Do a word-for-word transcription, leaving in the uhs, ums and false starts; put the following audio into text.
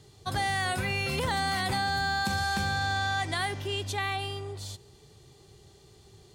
Strawberry hello, no key change.